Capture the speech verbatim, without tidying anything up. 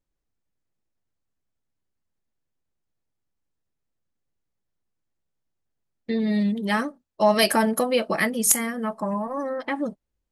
Ừ, đó. Ủa vậy còn công việc của anh thì sao? Nó có áp lực?